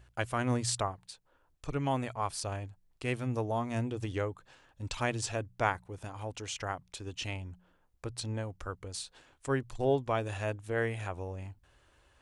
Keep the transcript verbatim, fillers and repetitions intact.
I finally stopped, put him on the offside, gave him the long end of the yoke, and tied his head back with that halter strap to the chain, but to no purpose, for he pulled by the head very heavily.